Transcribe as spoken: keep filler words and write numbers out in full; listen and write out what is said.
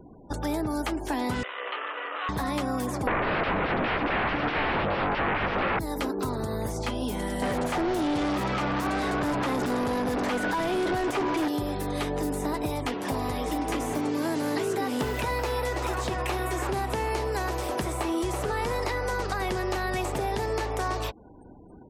We're more than friends. I always want. Never asked you yet for me, but there's no other place I'd want to be than started replying to someone on a screen. I think I need a picture 'cause it's never enough to see you smiling in my mind when I lay still in the dark.